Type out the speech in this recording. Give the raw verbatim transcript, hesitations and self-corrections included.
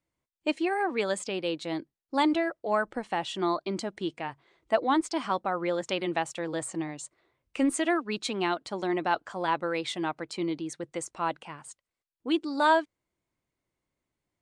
If you're a real estate agent, lender, or professional in Topeka that wants to help our real estate investor listeners, consider reaching out to learn about collaboration opportunities with this podcast. We'd love